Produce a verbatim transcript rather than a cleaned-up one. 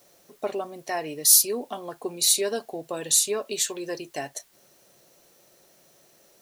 Parlamentari de C I U en la Comissió de Cooperació i Solidaritat.